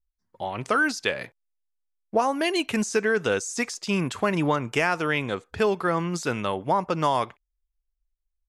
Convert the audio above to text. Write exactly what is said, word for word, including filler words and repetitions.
on Thursday. While many consider the sixteen twenty-one gathering of pilgrims in the Wampanoag